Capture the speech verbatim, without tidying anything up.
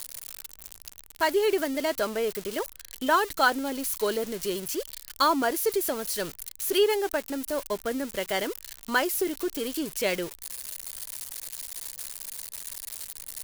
పదిహేడు వందల తొంభై ఒకటిలో లార్డ్ కార్న్వాలిస్ కోలార్ను జయించి, ఆ మరుసటి సంవత్సరం శ్రీరంగపట్నంతో ఒప్పందం ప్రకారం మైసూరుకు తిరిగి ఇచ్చాడు.